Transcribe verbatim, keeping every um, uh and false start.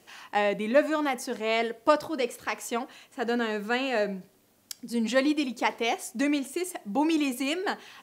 euh, des levures naturelles, pas trop d'extraction. Ça donne un vin euh, d'une jolie délicatesse. deux mille six, beau millésime.